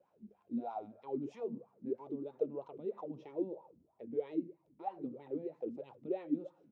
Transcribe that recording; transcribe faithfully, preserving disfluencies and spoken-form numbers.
la evolución del deporte oriental en nuestro país, cómo llegó el P B I al dos mil veinte, a los años previos,